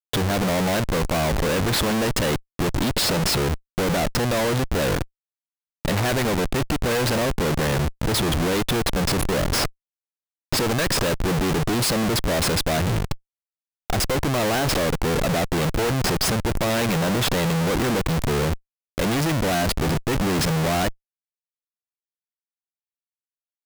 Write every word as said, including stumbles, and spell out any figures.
to have an online profile for every swing they take with each sensor for about ten dollars a player. And having over fifty players in our program, this was way too expensive for us. So the next step would be to do some of this process by hand. I spoke in my last article about the importance of simplifying and understanding what you're looking for, and using BLAST was a big reason why